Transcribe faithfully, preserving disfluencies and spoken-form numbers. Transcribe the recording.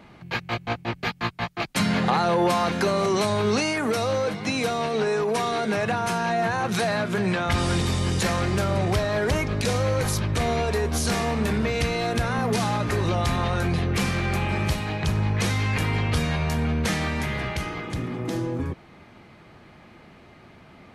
I walk a lonely road, the only one that I have ever known. Don't know where it goes, but it's home to me, and I walk alone.